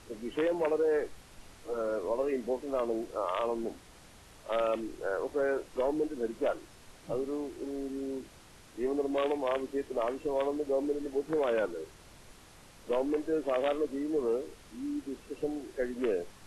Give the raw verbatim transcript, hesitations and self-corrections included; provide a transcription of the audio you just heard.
വിഷയം വളരെ വളരെ ഇമ്പോർട്ടന്റ് ആണ് ആണെന്നും ഒക്കെ ഗവൺമെന്റ് ധരിച്ചാൽ അതൊരു ഒരു നിയമനിർമ്മാണം ആ വിഷയത്തിൽ ആവശ്യമാണെന്ന് ഗവൺമെന്റിന് ബോധ്യമായാൽ ഗവൺമെന്റ് സാധാരണ ചെയ്യുന്നത് ഈ ഡിസ്കഷൻ കഴിഞ്ഞ്